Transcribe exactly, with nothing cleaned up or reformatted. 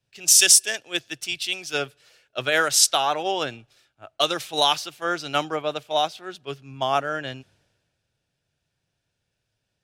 consistent with the teachings of, of Aristotle and uh, other philosophers, a number of other philosophers, both modern and